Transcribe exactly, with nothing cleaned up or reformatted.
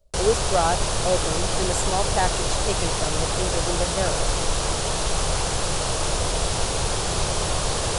It was brought, opened, and a small package taken from it and given to Harold.